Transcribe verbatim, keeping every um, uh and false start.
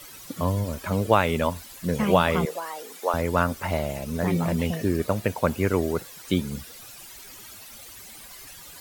อ๋อทั้งวัยเนาะหนึ่งใช่วัยค่ะวัยวัยวางแผนแล้วอีกอันหนึ่งคือต้องเป็นคนที่รู้จริง